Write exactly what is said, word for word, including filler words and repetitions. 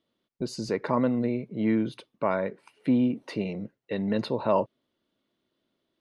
This is a commonly used by F E E team in mental health